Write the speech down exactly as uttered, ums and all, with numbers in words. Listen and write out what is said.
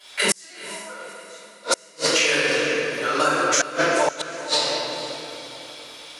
Consider the journey in a low traffic.